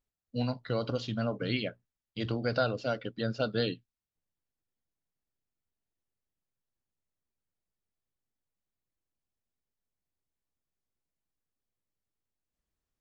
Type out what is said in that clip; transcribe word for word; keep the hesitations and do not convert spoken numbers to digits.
unos que otros sí me los veía. ¿Y tú qué tal? O sea, ¿qué piensas de ellos?